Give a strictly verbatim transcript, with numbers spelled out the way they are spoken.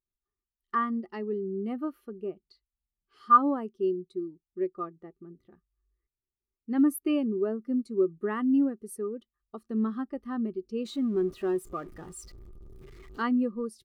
And I will never forget how I came to record that mantra. Namaste and welcome to a brand new episode of the Mahakatha Meditation Mantras podcast. I'm your host